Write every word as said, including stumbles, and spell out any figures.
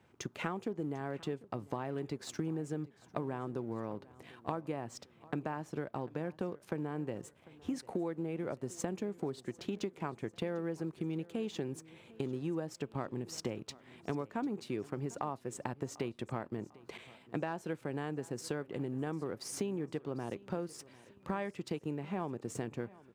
to counter the narrative of violent extremism around the world. Our guest, Ambassador Alberto Fernandez. He's coordinator of the Center for Strategic Counterterrorism Communications in the U S Department of State. And we're coming to you from his office at the State Department. Ambassador Fernandez has served in a number of senior diplomatic posts prior to taking the helm at the center,